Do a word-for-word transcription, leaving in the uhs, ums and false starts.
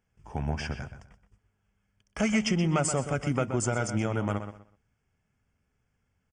کمو شدند. طی چنین مسافتی و گذر از میان من